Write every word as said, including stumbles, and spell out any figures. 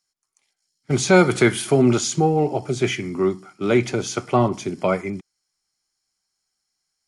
Conservatives formed a small opposition group later supplanted by Independents.